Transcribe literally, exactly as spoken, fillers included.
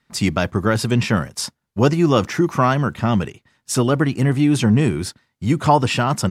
To you by Progressive Insurance. Whether you love true crime or comedy, celebrity interviews or news, you call the shots on